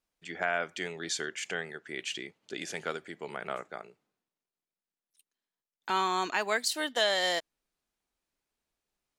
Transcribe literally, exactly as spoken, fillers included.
you have doing research during your PhD that you think other people might not have gotten? Um, I worked for the